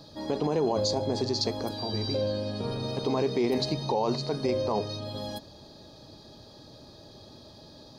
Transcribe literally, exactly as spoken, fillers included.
मैं तुम्हारे WhatsApp messages check करता हूँ बेबी, मैं तुम्हारे पेरेंट्स की कॉल्स तक देखता हूँ।